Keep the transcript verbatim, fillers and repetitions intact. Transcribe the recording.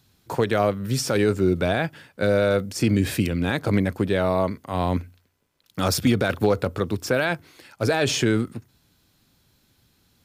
hogy a Visszajövőbe uh, című filmnek, aminek ugye a, a, a Spielberg volt a producere, az első